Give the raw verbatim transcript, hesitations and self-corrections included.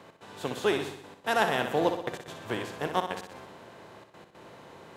some C's, and a handful of X's, V's, and I's.